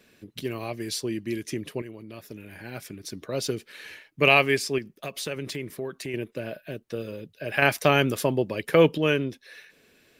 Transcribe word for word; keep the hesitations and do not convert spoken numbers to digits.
You know, obviously you beat a team twenty-one nothing and a half, and it's impressive, but obviously up seventeen fourteen at that, at the, at halftime, the fumble by Copeland,